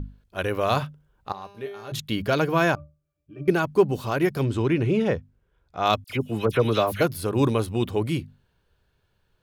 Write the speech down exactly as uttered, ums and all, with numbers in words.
अरे वाह! आपने आज टीका लगवाया, लेकिन आपको बुखार या कमज़ोरी नहीं है। आपकी क़ुव्वत-ए-मुदाफ़अत ज़रूर मज़बूत होगी।